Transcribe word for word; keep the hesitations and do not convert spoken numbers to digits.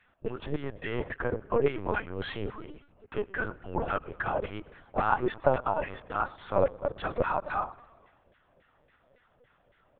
مجھے یہ دیکھ کر بڑی مایوسی ہوئی کہ کل بوڑھا بھکاری آہستہ آہستہ سڑک پر چل رہا تھا۔